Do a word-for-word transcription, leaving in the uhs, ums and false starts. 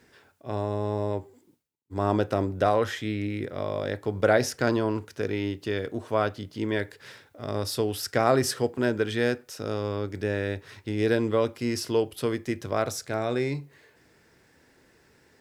Máme tam další jako Bryce Canyon, který tě uchvátí tím, jak jsou skály schopné držet, kde je jeden velký sloupcovitý tvar skály.